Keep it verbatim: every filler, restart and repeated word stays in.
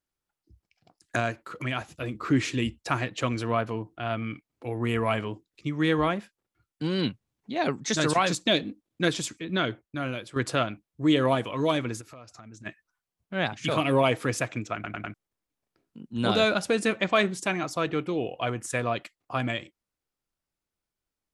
Uh, I mean, I, th- I think crucially, Ta Chong's arrival um, or re-arrival. Can you re-arrive? Mm. Yeah, just no, arrive. Just, no, no, it's just no, no, no. It's return. Re-arrival. Arrival is the first time, isn't it? Yeah, sure. You can't arrive for a second time. No. Although I suppose if, if I was standing outside your door, I would say like, "Hi, mate."